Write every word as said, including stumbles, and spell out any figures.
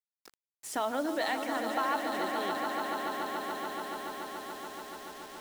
小时候特别爱看八部电影。